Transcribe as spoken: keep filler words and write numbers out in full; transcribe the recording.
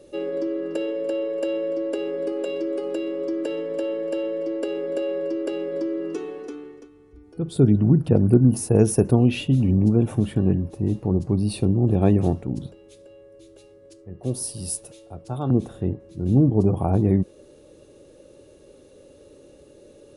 TopSolid Webcam deux mille seize s'est enrichi d'une nouvelle fonctionnalité pour le positionnement des rails ventouses. Elle consiste à paramétrer le nombre de rails à une